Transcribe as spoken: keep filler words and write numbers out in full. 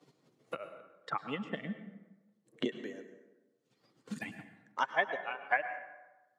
Uh, Tommy and Shane. Get Ben. Damn. I had to, I had